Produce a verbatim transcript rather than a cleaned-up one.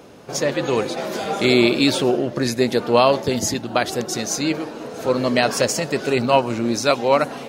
Servidores. E isso o presidente atual tem sido bastante sensível. Foram nomeados sessenta e três novos juízes agora